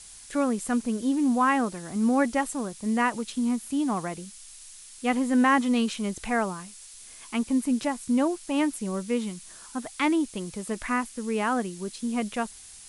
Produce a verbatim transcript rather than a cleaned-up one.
Surely something even wilder and more desolate than that which he has seen already. Yet his imagination is paralyzed, and can suggest no fancy or vision of anything to surpass the reality which he had just